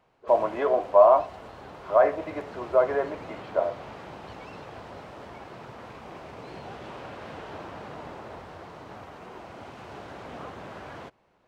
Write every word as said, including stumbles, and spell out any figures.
Formulierung war freiwillige Zusage der Mitgliedstaaten.